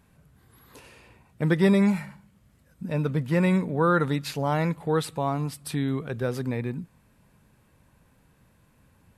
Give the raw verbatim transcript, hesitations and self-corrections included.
In beginning, and the beginning word of each line corresponds to a designated